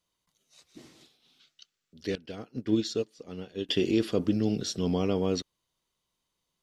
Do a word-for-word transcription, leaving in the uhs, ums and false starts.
Der Datendurchsatz einer L T E-Verbindung ist normalerweise